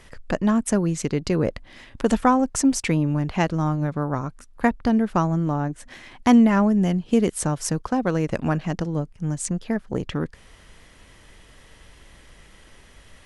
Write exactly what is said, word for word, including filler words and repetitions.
but not so easy to do it, for the frolicsome stream went headlong over rocks, crept under fallen logs, and now and then hid itself so cleverly that one had to look and listen carefully to